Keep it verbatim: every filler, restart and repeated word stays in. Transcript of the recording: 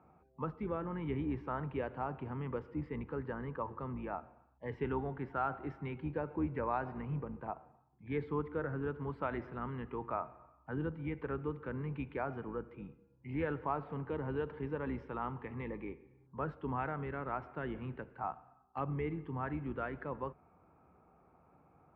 बस्ती वालों ने यही एहसान किया था कि हमें बस्ती से निकल जाने का हुक्म दिया। ऐसे लोगों के साथ इस नेकी का कोई जवाज नहीं बनता। ये सोचकर हज़रत मूसा अलैहिस्सलाम ने टोका, हज़रत ये तरद्दुद करने की क्या ज़रूरत थी। ये अल्फाज सुनकर हज़रत खिज़र अलैहिस्सलाम कहने लगे, बस तुम्हारा मेरा रास्ता यहीं तक था, अब मेरी तुम्हारी जुदाई का वक्त